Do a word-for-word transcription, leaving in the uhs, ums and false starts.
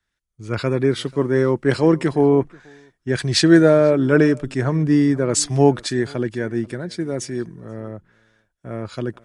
زه ښه ډېر شکر دی. او پېښور کې خو یخني شوې ده، لړې پکې هم دي، دغه سموک چې خلک یادوي که نه، چې داسې خلک